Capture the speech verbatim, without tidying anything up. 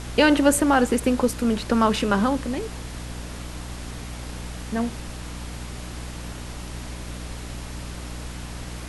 E onde você mora, vocês têm costume de tomar o chimarrão também? Não?